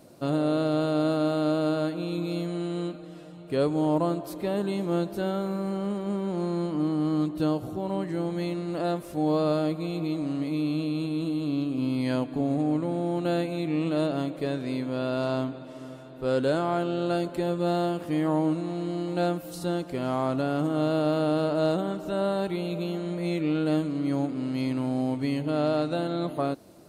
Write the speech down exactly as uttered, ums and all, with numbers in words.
كبرت كلمة تخرج من أفواههم إن يقولون إلا كذبا فلعلك باخع نفسك على آثارهم إن لم يؤمنوا بهذا الحديث